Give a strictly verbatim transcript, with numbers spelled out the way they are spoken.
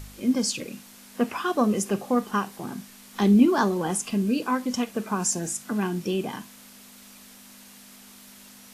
industry. The problem is the core platform. A new L O S can re-architect the process around data.